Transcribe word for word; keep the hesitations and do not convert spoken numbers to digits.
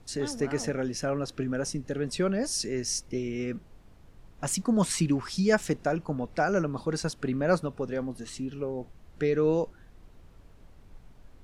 este, oh, wow. que se realizaron las primeras intervenciones, este, así como cirugía fetal como tal, a lo mejor esas primeras no podríamos decirlo, pero